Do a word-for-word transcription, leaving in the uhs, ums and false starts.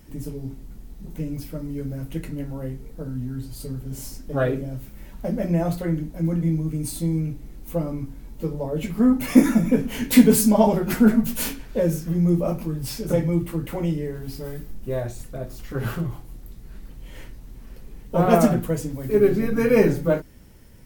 these little things from U M F to commemorate our years of service at right. U M F. I'm, I'm now starting to, I'm going to be moving soon from the large group to the smaller group as we move upwards, as I move toward twenty years, right? Yes, that's true. Well, uh, that's a depressing way to it is, it, it is, but